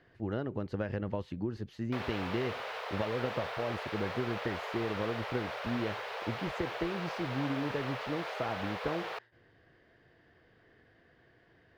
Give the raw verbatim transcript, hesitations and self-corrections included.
por ano, quando você vai renovar o seguro, você precisa entender o valor da tua pólice, cobertura do terceiro, o valor de franquia, o que você tem de seguro e muita gente não sabe. Então,